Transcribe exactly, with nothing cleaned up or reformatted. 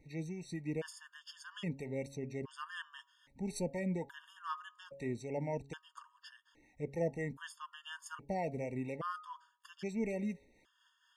Gesù si diresse decisamente verso Gerusalemme, pur sapendo che lì lo avrebbe atteso la morte di croce. E proprio in questa obbedienza al Padre ha rilevato che Gesù realizza